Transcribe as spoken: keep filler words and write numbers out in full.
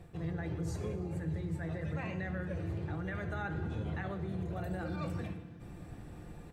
And like with schools and things like that, but right. I never, I never thought I would be one of them.